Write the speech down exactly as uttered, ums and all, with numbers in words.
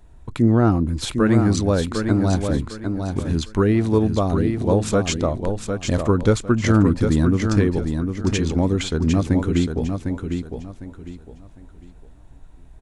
looking round and spreading his legs and laughing, with his brave little body well fetched up, after a desperate journey to the end of the table, which his mother said nothing could equal.